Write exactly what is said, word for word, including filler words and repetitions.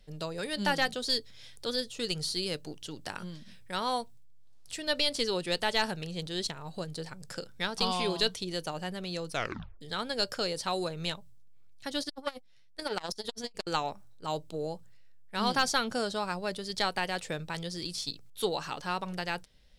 人都有，因为大家就是、嗯、都是去领失业补助的、啊嗯、然后去那边其实我觉得大家很明显就是想要混这堂课，然后进去我就提着早餐在那边悠哉、哦、然后那个课也超微妙，他就是会那个老师就是一个老老伯，然后他上课的时候还会就是叫大家全班就是一起坐好，他要帮大家